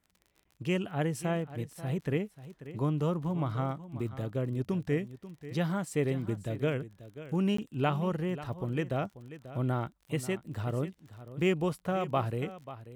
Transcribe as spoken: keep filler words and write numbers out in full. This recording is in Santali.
ᱜᱮᱞᱟᱨᱮᱥᱟᱭ ᱢᱤᱫ ᱥᱟᱹᱦᱤᱛᱨᱮ ᱜᱟᱱᱫᱷᱚᱨᱵᱚ ᱢᱚᱦᱟ ᱵᱤᱨᱫᱟᱹᱜᱟᱲ ᱧᱩᱛᱩᱢᱛᱮ ᱡᱟᱦᱟᱸ ᱥᱮᱨᱮᱧ ᱵᱤᱨᱫᱟᱹᱜᱟᱲ ᱩᱱᱤ ᱞᱟᱦᱳᱨ ᱨᱮᱭ ᱛᱷᱟᱯᱚᱱ ᱞᱮᱫᱟ, ᱚᱱᱟ ᱮᱥᱮᱫ ᱜᱷᱟᱨᱚᱸᱡᱽ ᱵᱮᱵᱚᱥᱛᱟ ᱵᱟᱦᱨᱮ